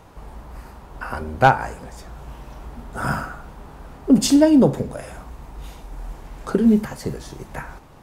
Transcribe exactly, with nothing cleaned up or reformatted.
안다 이거죠. 아, 그럼 진량이 높은 거예요. 그러니 다스릴 수 있다.